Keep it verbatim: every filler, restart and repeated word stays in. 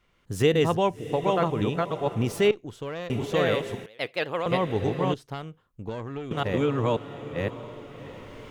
যে দেশভাৱৰ পোষকতা কৰি নিচেই ওচৰে ওচৰে একেধৰণৰ বহু অনুষ্ঠান গঢ় লৈ উঠে।